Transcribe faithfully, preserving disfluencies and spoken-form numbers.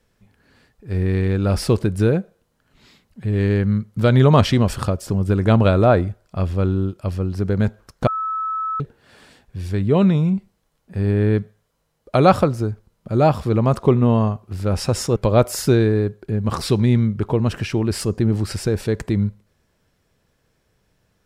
לעשות את זה, ואני לא מאשים אף אחד, זאת אומרת, זה לגמרי עליי, אבל, אבל זה באמת קל. ויוני הלך על זה, הלך ולמד קולנוע, ועשה סרט, פרץ מחסומים בכל מה שקשור לסרטים מבוססי אפקטים.